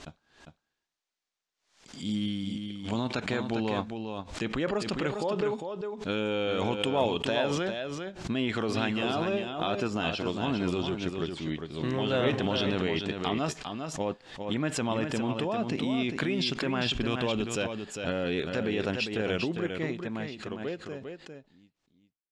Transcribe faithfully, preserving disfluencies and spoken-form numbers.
І воно таке, воно було, таке було. Типу, я просто типу, приходив, приходив е, готував, готував тези, тези, ми їх розганяли, розганяли а ти знаєш, що розгони не завжди працюють. Ну, може да, вийти, може не вийти. вийти. А в нас, а в нас от, от, і ми це мали йти монтувати, і крінж, що ти маєш підготувати це. Е, в тебе є там чотири рубрики, і ти маєш їх робити.